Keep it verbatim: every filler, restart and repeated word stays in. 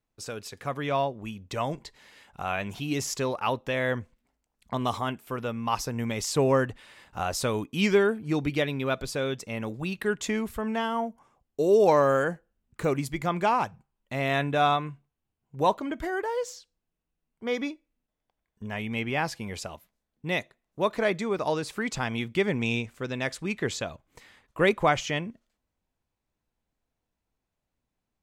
episodes to cover, y'all. We don't. Uh, and he is still out there on the hunt for the Masamune sword. Uh, so either you'll be getting new episodes in a week or two from now, or Cody's become God. And um, welcome to paradise? Maybe. Now you may be asking yourself, Nick, what could I do with all this free time you've given me for the next week or so? Great question.